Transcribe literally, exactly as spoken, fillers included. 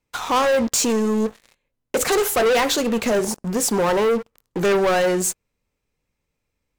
hard to, it's kind of funny actually, because this morning there was